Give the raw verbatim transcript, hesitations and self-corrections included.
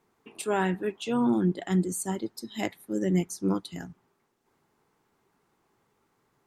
The driver yawned and decided to head for the next motel.